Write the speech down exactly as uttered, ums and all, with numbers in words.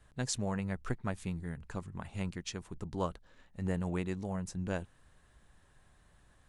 Next morning I pricked my finger and covered my handkerchief with the blood, and then awaited Lawrence in bed.